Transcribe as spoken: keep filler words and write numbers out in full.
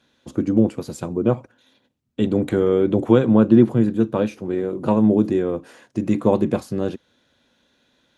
Parce que du bon, tu vois, ça c'est un bonheur. Et donc, heu, donc ouais, moi dès les premiers épisodes, pareil, je suis tombé, heu, grave amoureux des, heu, des décors, des personnages